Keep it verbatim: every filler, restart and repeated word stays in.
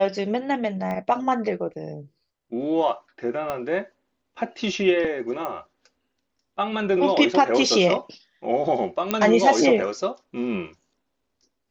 요즘 맨날 맨날 빵 만들거든. 우와, 대단한데? 파티시에구나. 빵 만드는 거 커피 어디서 파티시에. 배웠었어? 어, 빵 만드는 아니, 거 어디서 사실 배웠어? 음,